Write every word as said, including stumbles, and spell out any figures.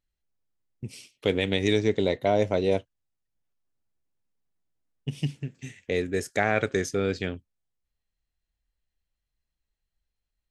Pues déjeme decirle que le acaba de fallar. Es descarte, socio.